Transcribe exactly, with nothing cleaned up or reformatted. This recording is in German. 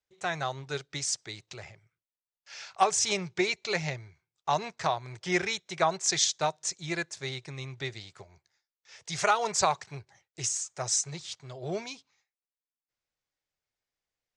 miteinander bis Bethlehem. Als sie in Bethlehem ankamen, geriet die ganze Stadt ihretwegen in Bewegung. Die Frauen sagten, ist das nicht Naomi?